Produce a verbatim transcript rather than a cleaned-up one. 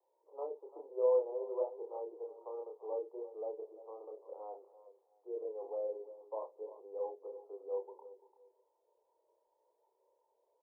it's nice to see the R N A recognising tournaments like this, legacy tournaments, and giving away spots into the Open through the Open Group.